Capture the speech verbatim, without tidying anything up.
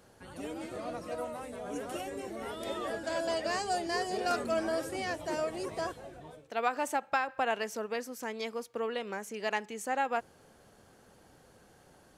El delegado y nadie lo conocía hasta ahorita. Trabaja ZAPAC para resolver sus añejos problemas y garantizar abasto.